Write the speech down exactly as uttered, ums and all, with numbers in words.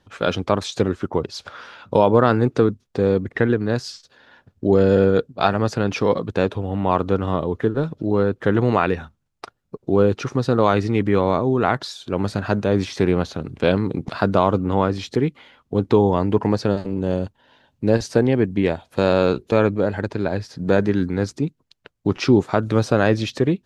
عشان تعرف تشتغل فيه كويس. هو عبارة عن ان انت بت... بتكلم ناس وعلى مثلا شقق بتاعتهم هم عارضينها او كده، وتكلمهم عليها، وتشوف مثلا لو عايزين يبيعوا او العكس، لو مثلا حد عايز يشتري مثلا، فاهم، حد عارض ان هو عايز يشتري وانتوا عندكم مثلا آه، ناس تانية بتبيع، فتعرض بقى الحاجات اللي عايز تتباع دي للناس دي، وتشوف حد مثلا عايز يشتري،